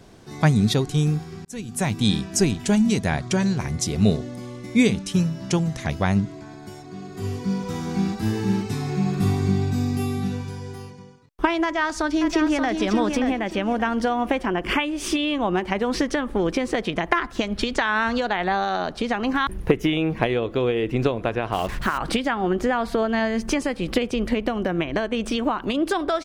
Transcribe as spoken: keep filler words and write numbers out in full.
欢迎收听最在地最专业的专栏节目《乐听中台湾》。欢迎大家收听今天的节目。今天的节目当中非常的开心，我们台中市政府建设局的大田局长又来了。局长您好。佩金还有各位听众大家好。好，局长，我们知道说呢，建设局最近推动的美乐地计划，民众都